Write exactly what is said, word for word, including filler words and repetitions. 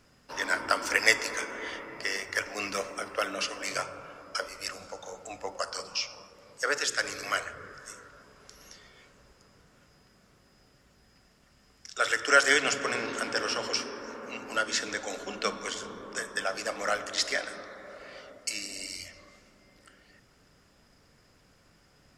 tan frenética que, que el mundo actual nos obliga a vivir un poco, un poco a todos, y a veces tan inhumana. Las lecturas de hoy nos ponen ante los ojos una visión de conjunto, pues, de, de la vida moral cristiana. Y